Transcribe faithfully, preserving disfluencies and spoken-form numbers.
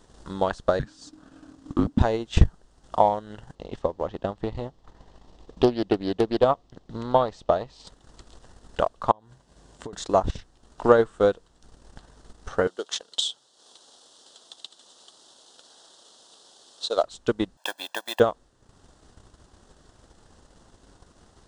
MySpace page on, if I write it down for you here, w w w dot myspace dot com forward slash Growford Productions. So that's w w w dot